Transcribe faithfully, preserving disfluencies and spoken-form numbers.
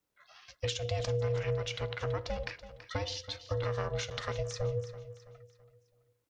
Er studierte in seiner Heimatstadt Grammatik, Recht und arabische Tradition.